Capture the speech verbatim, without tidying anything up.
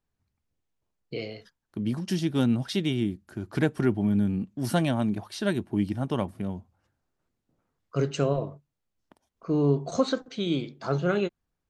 예. 그 미국 주식은 확실히 그 그래프를 보면은 우상향하는 게 확실하게 보이긴 하더라고요. 그렇죠. 그 코스피 단순하게